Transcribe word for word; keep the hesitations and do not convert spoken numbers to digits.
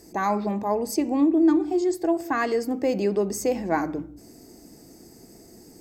Tal João Paulo segundo não registrou falhas no período observado.